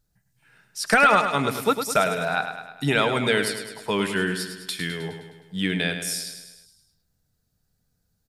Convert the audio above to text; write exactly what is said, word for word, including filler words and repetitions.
It's kind of on the flip side of that, you know, when there's closures to units,